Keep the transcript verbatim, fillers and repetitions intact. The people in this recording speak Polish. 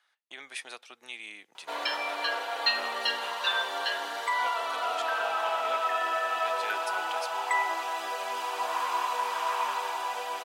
i my byśmy zatrudnili